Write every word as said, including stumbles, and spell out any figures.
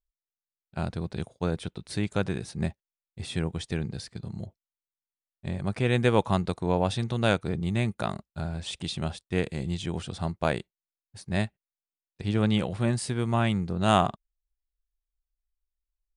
あということで、ここでちょっと追加でですね、収録してるんですけども、えーまあ、ケイレン・デボー監督はワシントン大学でにねんかん指揮しまして、えー、にじゅうごしょうさんぱいですね。非常にオフェンシブマインドな